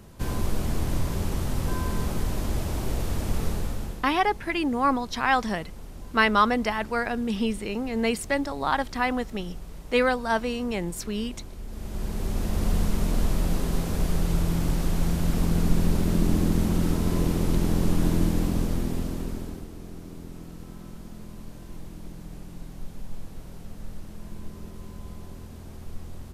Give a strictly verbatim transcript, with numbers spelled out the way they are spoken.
I had a pretty normal childhood. My mom and dad were amazing, and they spent a lot of time with me. They were loving and sweet.